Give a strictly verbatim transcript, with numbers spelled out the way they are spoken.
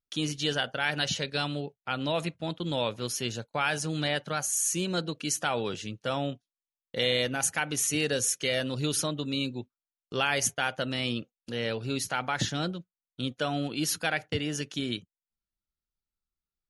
quinze dias atrás, nós chegamos a nove vírgula nove, ou seja, quase um metro acima do que está hoje. Então, é, nas cabeceiras, que é no Rio São Domingo, lá está também, é, o rio está abaixando. Então, isso caracteriza que